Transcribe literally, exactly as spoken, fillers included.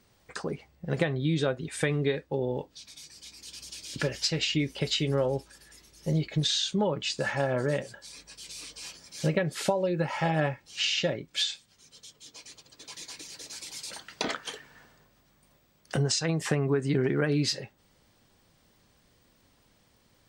And again, use either your finger or a bit of tissue, kitchen roll, and you can smudge the hair in. And again, follow the hair shapes. And the same thing with your eraser.